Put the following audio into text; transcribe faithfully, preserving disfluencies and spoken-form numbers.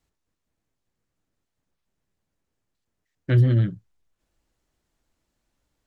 嗯哼。